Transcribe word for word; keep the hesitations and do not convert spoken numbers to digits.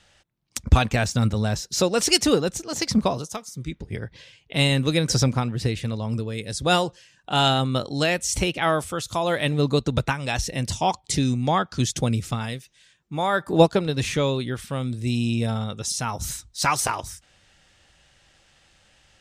podcast nonetheless. So let's get to it. Let's let's take some calls. Let's talk to some people here, and we'll get into some conversation along the way as well. Um, let's take our first caller, and we'll go to Batangas and talk to Mark, who's twenty-five. Mark, welcome to the show. You're from the uh, the south, south, south.